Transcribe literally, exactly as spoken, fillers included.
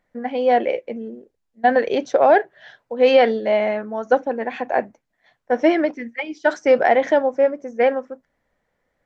ان هي ال... ال... ان انا الاتش ار وهي الموظفه اللي راح تقدم. ففهمت ازاي الشخص يبقى رخم، وفهمت ازاي المفروض